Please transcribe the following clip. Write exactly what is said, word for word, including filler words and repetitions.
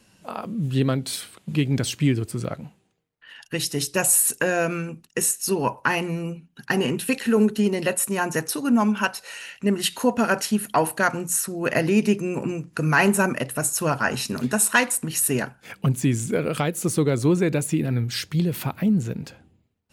äh, jemand gegen das Spiel sozusagen. Richtig, das ähm, ist so ein, eine Entwicklung, die in den letzten Jahren sehr zugenommen hat, nämlich kooperativ Aufgaben zu erledigen, um gemeinsam etwas zu erreichen. Und das reizt mich sehr. Und Sie reizt es sogar so sehr, dass Sie in einem Spieleverein sind.